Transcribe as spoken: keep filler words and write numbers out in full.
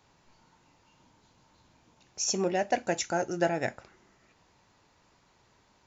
симулятор качка здоровяк